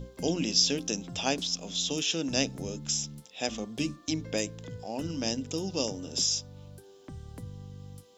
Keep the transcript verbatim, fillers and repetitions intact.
only certain types of social networks have a big impact on mental wellness.